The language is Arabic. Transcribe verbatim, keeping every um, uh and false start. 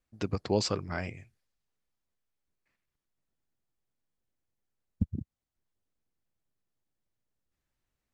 بتواصل معاه يعني.